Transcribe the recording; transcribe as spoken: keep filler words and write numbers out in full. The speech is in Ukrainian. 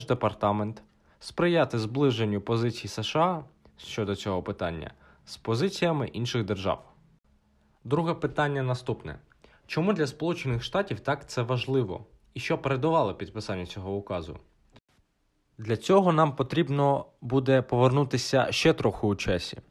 Держдепартамент сприяти зближенню позицій США щодо цього питання з позиціями інших держав. Друге питання наступне. Чому для Сполучених Штатів так це важливо? І що передувало підписанню цього указу? Для цього нам потрібно буде повернутися ще трохи у часі.